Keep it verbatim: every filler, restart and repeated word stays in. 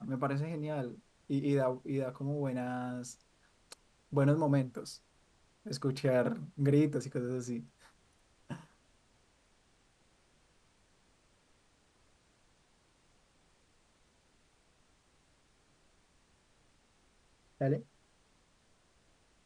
Me parece genial y, y da, y da como buenas, buenos momentos escuchar gritos y cosas así. ¿Vale?